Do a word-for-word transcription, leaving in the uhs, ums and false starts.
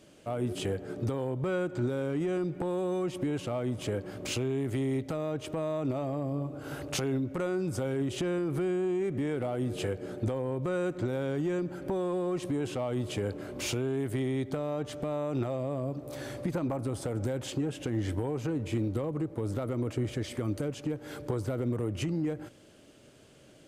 Pośpieszajcie, do Betlejem pośpieszajcie, przywitać Pana. Czym prędzej się wybierajcie, do Betlejem pośpieszajcie, przywitać Pana. Witam bardzo serdecznie, szczęść Boże, dzień dobry, pozdrawiam oczywiście świątecznie, pozdrawiam rodzinnie.